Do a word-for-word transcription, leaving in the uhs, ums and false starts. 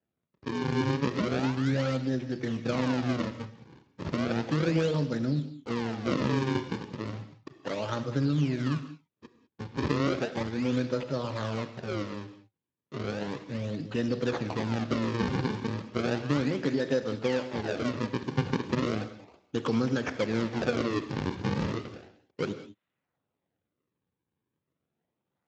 Ahora el día desde temprano, cuando ocurre que, bueno, trabajamos en lo mismo, en ese momento trabajaba eh, yendo presencialmente, pero bueno, quería que de pronto hablar de cómo es la experiencia de